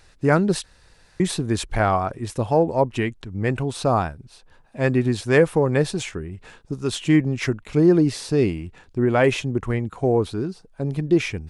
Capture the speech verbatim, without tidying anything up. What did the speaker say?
The understanding use of this power is the whole object of mental science, and it is therefore necessary that the student should clearly see the relation between causes and conditions.